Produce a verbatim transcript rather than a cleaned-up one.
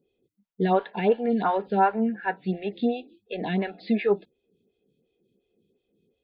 Laut eigenen Aussagen hat sie Mickey in einem Psycho